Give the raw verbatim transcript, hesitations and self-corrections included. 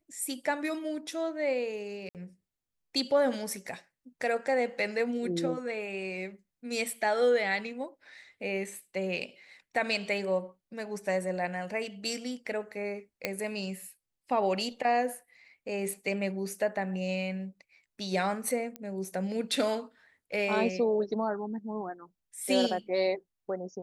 sí cambio mucho de tipo de música. Creo que depende mucho Mm, de mi estado de ánimo. Este, también te digo, me gusta desde Lana del Rey. Billie creo que es de mis favoritas. Este, me gusta también Beyoncé, me gusta mucho. Ay, su Eh, último álbum es muy bueno. De verdad sí, que buenísimo.